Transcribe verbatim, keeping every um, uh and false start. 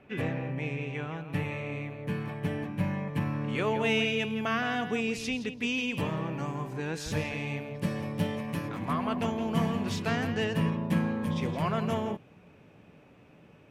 Lend me your name. Your way and my way seem to be one of the same. Now mama don't understand it. She wanna know